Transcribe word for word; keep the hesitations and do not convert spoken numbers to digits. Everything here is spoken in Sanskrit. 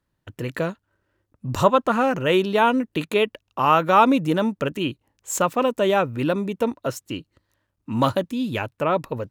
अत्रिक, भवतः रैल्यान टिकेट् आगामिदिनं प्रति सफलतया विलम्बितम् अस्ति, महती यात्रा भवति।